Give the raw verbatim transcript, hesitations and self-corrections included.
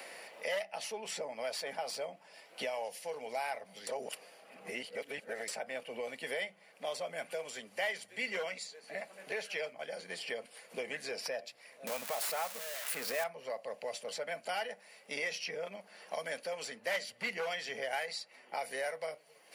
é a solução. Não é sem razão que, ao formularmos o orçamento do ano que vem, nós aumentamos em dez bilhões, né, deste ano, aliás, deste ano, dois mil e dezessete. No ano passado, fizemos a proposta orçamentária e este ano aumentamos em dez bilhões de reais a verba